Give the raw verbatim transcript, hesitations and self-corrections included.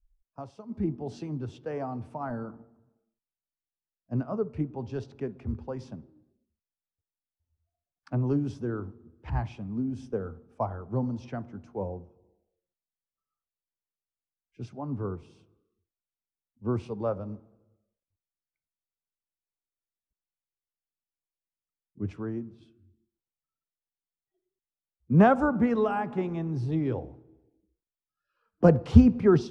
how some people seem to stay on fire and other people just get complacent and lose their passion, lose their fire. Romans chapter twelve. Just one verse. Verse eleven. Which reads, never be lacking in zeal, but keep your